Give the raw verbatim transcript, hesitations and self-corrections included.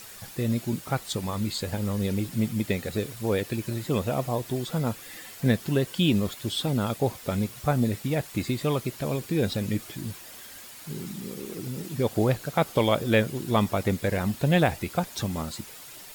lähtee niin kuin katsomaan, missä hän on ja mi- mi- mitenkä se voi. Eli silloin se avautuu sana, hänet tulee kiinnostus sanaa kohtaan, niin paimenetkin jätti siis jollakin tavalla työnsä nyt. Joku ehkä katsoi lampaiden perään, mutta ne lähti katsomaan sitä.